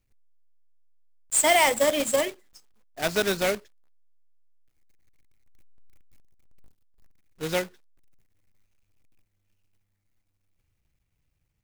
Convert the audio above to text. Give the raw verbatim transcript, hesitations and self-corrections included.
Sir, as a result? As a result? Result?